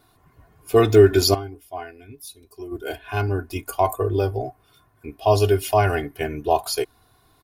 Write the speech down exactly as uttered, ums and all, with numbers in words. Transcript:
Further design refinements include a hammer decocker level and positive firing pin block safety.